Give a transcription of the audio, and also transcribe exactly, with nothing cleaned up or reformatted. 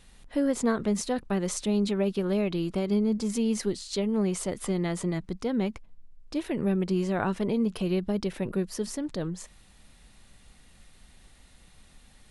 Who has not been struck by the strange irregularity that in a disease which generally sets in as an epidemic, different remedies are often indicated by different groups of symptoms?